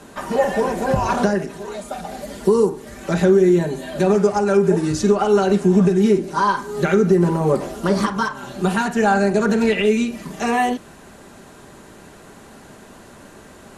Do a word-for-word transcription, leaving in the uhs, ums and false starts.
daadi oo waxa weeyaan gabadhu alla u dhaliyay sidoo alla adigu ugu dhaliyay ah dacwadeena noo marxaba maxaa tiraahdan gabadha magaceegi